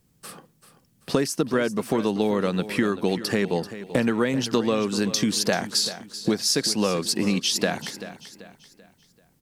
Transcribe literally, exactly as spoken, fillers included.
Place the bread before the Lord on the pure gold table, and arrange the loaves in two stacks, with six loaves in each stack.